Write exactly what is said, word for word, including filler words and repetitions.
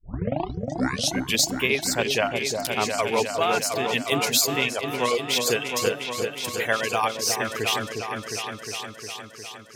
just gave such a, um, a robust and interesting approach to, to, to, to paradox and Christian.